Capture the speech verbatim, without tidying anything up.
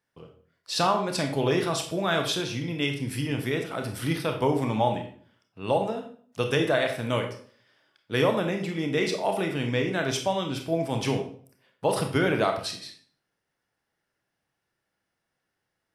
Samen met zijn collega sprong hij op zes juni negentien vierenveertig uit een vliegtuig boven Normandië. Landen? Dat deed hij echter nooit. Leander neemt jullie in deze aflevering mee naar de spannende sprong van John. Wat gebeurde daar precies?